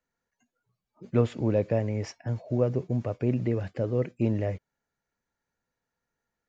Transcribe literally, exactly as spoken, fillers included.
Los huracanes han jugado un papel devastador en la